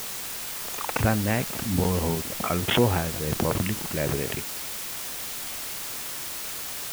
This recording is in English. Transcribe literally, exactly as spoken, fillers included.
The next neighborhood also has a public library.